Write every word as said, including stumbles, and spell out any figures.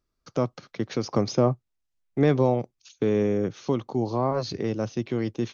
top, quelque chose comme ça. Mais bon, il faut le courage et la sécurité